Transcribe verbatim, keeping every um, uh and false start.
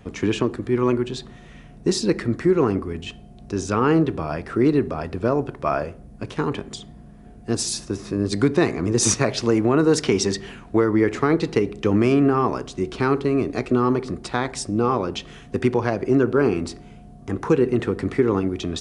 Traditional computer languages, this is a computer language designed by, created by, developed by accountants. That's, that's a good thing. I mean, this is actually one of those cases where we are trying to take domain knowledge, the accounting and economics and tax knowledge that people have in their brains, and put it into a computer language in a